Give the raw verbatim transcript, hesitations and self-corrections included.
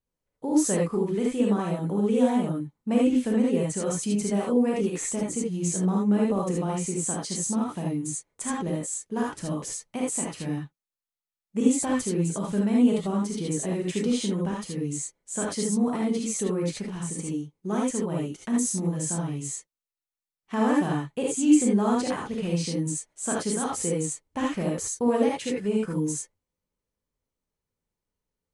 also called lithium-ion or Li-ion, may be familiar to us due to their already extensive use among mobile devices such as smartphones, tablets, laptops, et cetera. These batteries offer many advantages over traditional batteries, such as more energy storage capacity, lighter weight, and smaller size. However, its use in larger applications, such as U P Ss, backups, or electric vehicles,